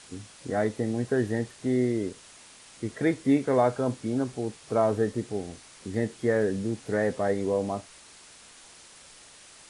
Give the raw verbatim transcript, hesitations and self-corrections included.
E aí tem muita gente que, que critica lá a Campina por trazer, tipo, gente que é do trap aí, igual o